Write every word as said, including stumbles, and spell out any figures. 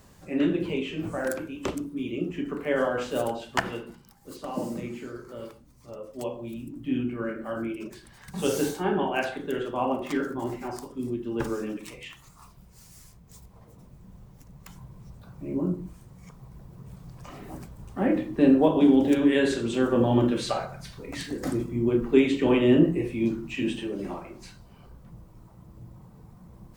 an invocation prior to each meeting to prepare ourselves for the, the solemn nature of, of what we do during our meetings. So at this time, I'll ask if there's a volunteer among council who would deliver an invocation. Anyone? All right, then what we will do is observe a moment of silence, please. If you would please join in if you choose to in the audience.